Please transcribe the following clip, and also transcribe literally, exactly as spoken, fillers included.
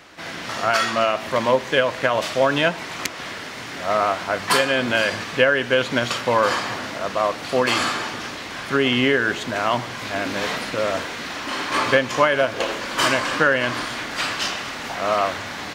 I'm uh, from Oakdale, California. Uh, I've been in the dairy business for about forty-three years now, and it's uh, been quite a, an experience. Uh,